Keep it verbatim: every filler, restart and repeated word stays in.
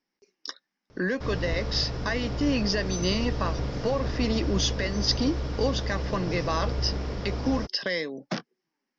Le codex a été examiné par Porfiri Ouspensky, Oskar von Gebhardt et Kurt Treu.